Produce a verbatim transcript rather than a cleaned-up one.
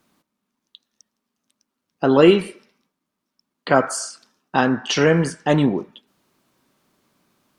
A lathe cuts and trims any wood.